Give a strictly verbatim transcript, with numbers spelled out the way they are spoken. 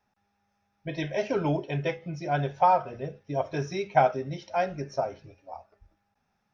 Mit dem Echolot entdeckten sie eine Fahrrinne, die auf der Seekarte nicht eingezeichnet war.